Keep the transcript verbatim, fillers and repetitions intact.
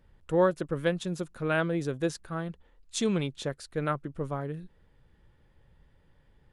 Towards the prevention of calamities of this kind, too many checks cannot be provided.